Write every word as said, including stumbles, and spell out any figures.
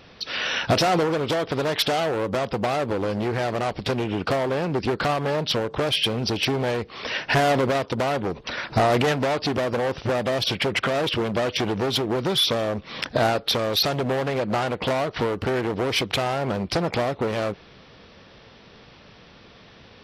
A time that we're going to talk for the next hour about the Bible, and you have an opportunity to call in with your comments or questions that you may have about the Bible. Uh, again, brought to you by the North Valdosta Church of Christ. We invite you to visit with us uh, at uh, Sunday morning at nine o'clock for a period of worship time, and ten o'clock we have